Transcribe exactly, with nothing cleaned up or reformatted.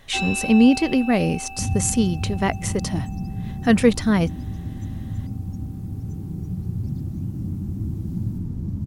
immediately raised the siege of Exeter and retired.